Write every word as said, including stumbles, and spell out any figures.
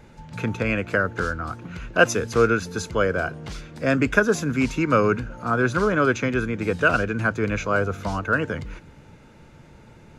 contain a character or not. That's it. So it'll just display that. And because it's in V T mode, uh, there's really no other changes that need to get done. I didn't have to initialize a font or anything.